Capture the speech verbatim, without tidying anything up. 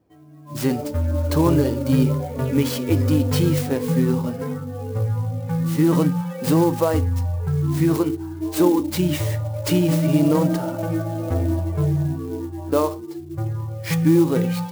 sind Tunnel, die mich in die Tiefe führen. Führen so weit, führen so tief, tief hinunter. Dort spüre ich